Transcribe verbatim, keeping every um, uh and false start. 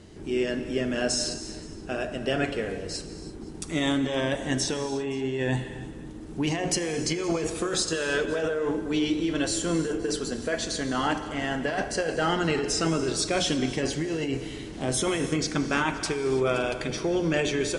in E M S uh, endemic areas. And, uh, and so we, uh, we had to deal with first uh, whether we even assumed that this was infectious or not, and that uh, dominated some of the discussion because really uh, so many of the things come back to uh, control measures